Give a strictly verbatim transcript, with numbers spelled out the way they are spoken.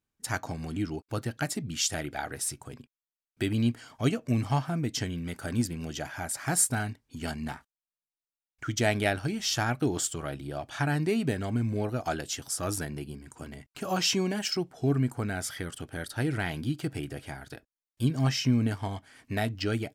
تکاملی رو با دقت بیشتری بررسی کنیم. ببینیم آیا اونها هم به چنین مکانیزمی مجهز هستن یا نه. تو جنگل‌های شرق استرالیا پرنده‌ای به نام مرغ آلاچیق‌ساز زندگی میکنه که آشیونش رو پر میکنه از خرت و پرت‌های رنگی که پیدا کرده. این آشیونه ها نه جای